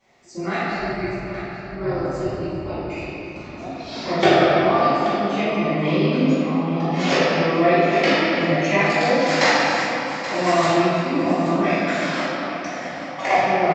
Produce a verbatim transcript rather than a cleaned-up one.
Smart? Relatively quick. Press the pause and check my name on the upper right there in the chat box, or on YouTube on the right.